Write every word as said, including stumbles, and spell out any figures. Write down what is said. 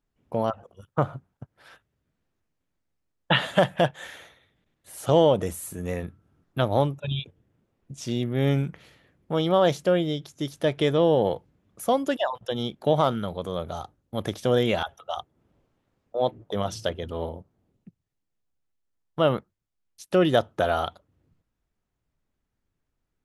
困る。そうですね。なんか本当に自分、もう今まで一人で生きてきたけど、その時は本当にご飯のこととか、もう適当でいいやとか思ってましたけど、まあ、一人だったら、